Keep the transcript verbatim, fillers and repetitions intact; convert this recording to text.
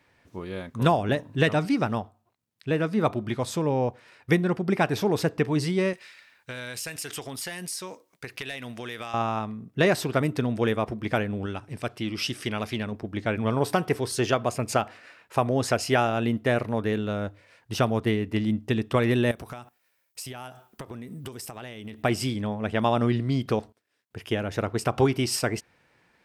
Poi, eh, no, le, lei da viva no. Lei da viva pubblicò solo... Vennero pubblicate solo sette poesie eh, senza il suo consenso, perché lei non voleva... Lei assolutamente non voleva pubblicare nulla. Infatti riuscì fino alla fine a non pubblicare nulla, nonostante fosse già abbastanza famosa sia all'interno del, diciamo, de, degli intellettuali dell'epoca, sia proprio dove stava lei, nel paesino. La chiamavano il mito, perché era, c'era questa poetessa che